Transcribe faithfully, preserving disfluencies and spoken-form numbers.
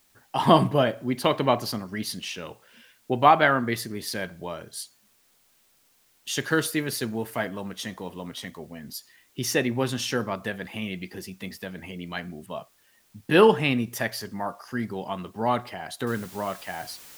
Um, but we talked about this on a recent show. What Bob Arum basically said was Shakur Stevenson will fight Lomachenko if Lomachenko wins. He said he wasn't sure about Devin Haney because he thinks Devin Haney might move up. Bill Haney texted Mark Kriegel on the broadcast, during the broadcast,